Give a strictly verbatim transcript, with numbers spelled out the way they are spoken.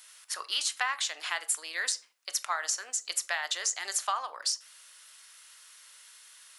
So each faction had its leaders, its partisans, its badges, and its followers.